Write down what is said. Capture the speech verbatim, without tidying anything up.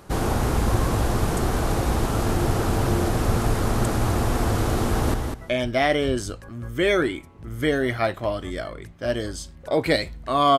And that is very, very high quality yaoi. That is okay. Uh,